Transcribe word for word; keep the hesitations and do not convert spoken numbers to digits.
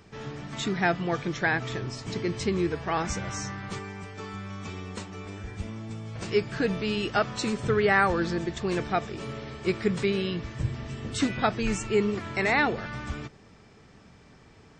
to have more contractions, to continue the process. It could be up to three hours in between a puppy. It could be two puppies in an hour.